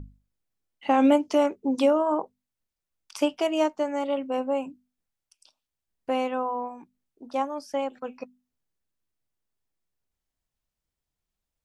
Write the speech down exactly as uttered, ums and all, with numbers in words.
Realmente yo sí quería tener el bebé, pero ya no sé porque